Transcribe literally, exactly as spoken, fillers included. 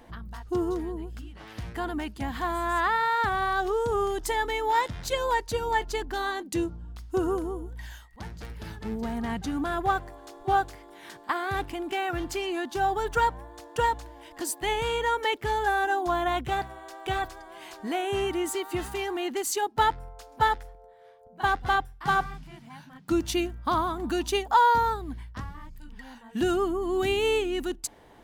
Ooh, gonna make you high. Ooh, tell me what you, what you, what you gonna do. Ooh, when I do my walk, walk, I can guarantee your jaw will drop, drop. Cause they don't make a lot of what I got, got. Ladies, if you feel me, this your bop, bop, bop, bop, bop. Gucci on, Gucci on, Louis Vuitton.